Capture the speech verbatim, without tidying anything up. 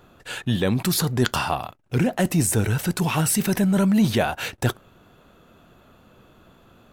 لم تصدقها. رأت الزرافة عاصفة رملية تق